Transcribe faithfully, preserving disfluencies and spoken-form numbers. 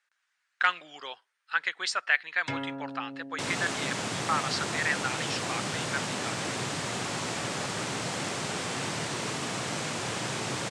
Canguro. Anche questa tecnica è molto importante poiché l'allievo impara a sapere andare in subacquei verticali.